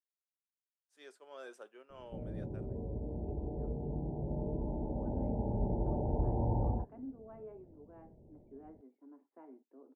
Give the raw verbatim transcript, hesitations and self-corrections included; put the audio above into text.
Sí, es como desayuno o media tarde. Cuando decías que estamos en Acá en Uruguay hay un lugar, una ciudad que se llama Salto,